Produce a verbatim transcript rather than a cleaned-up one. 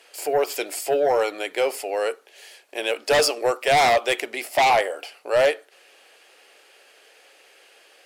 fourth and four and they go for it and it doesn't work out, they could be fired, right?